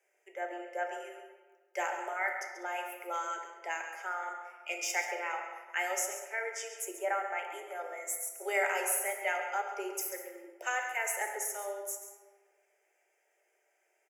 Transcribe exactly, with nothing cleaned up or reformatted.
w w w dot marked life blog dot com and check it out. I also encourage you to get on my email lists where I send out updates for new podcast episodes,